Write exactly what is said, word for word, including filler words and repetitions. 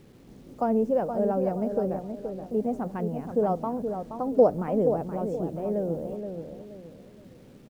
กรณีที่แบบเออเรายังไม่เคยแบบมีเพศสัมพันธ์เนี้ยคือเราต้องต้องตรวจไหมหรือแบบเราฉีดได้เลย